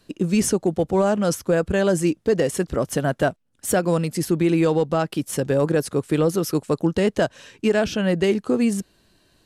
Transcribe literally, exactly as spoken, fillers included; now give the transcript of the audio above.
visoku popularnost koja prelazi pedeset procenata. Sagovornici su bili Jovo Bakić sa Beogradskog filozofskog fakulteta i Raša Nedeljkov iz